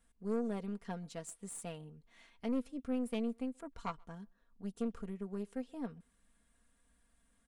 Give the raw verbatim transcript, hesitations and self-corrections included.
We'll let him come just the same, and if he brings anything for Papa, we can put it away for him."